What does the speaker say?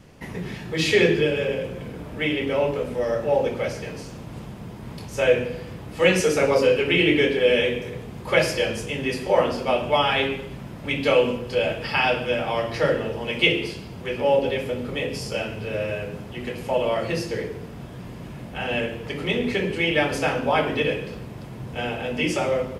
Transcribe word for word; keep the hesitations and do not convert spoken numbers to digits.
We should uh, really be open for all the questions. So, for instance, there was a, a really good uh, questions in these forums about why we don't uh, have uh, our kernel on a Git with all the different commits, and uh, you could follow our history. Uh, the community couldn't really understand why we did it. Uh, and these are